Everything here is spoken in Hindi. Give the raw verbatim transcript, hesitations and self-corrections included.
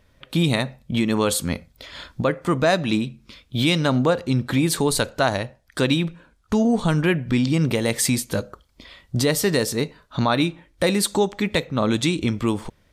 की हैं यूनिवर्स में, बट प्रोबेबली ये नंबर इंक्रीज हो सकता है करीब दो सौ बिलियन गैलेक्सीज तक, जैसे जैसे हमारी टेलीस्कोप की टेक्नोलॉजी इम्प्रूव हो।